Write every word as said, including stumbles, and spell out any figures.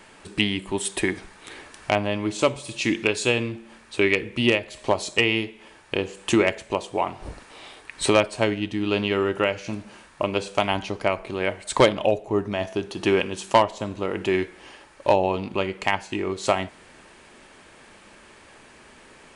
b equals two. And then we substitute this in, so you get bx plus a is two x plus one. So that's how you do linear regression on this financial calculator. It's quite an awkward method to do it, and it's far simpler to do on like a Casio sine.